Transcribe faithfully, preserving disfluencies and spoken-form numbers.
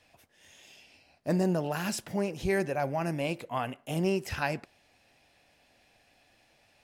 And then the last point here that I want to make on any type